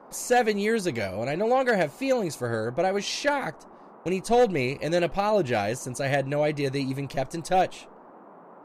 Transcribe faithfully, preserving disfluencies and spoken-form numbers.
seven years ago, and I no longer have feelings for her, but I was shocked when he told me and then apologized since I had no idea they even kept in touch.